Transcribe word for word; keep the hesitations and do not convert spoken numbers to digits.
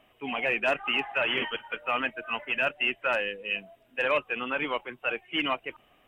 tu magari da artista, io personalmente sono qui da artista e, e delle volte non arrivo a pensare fino a che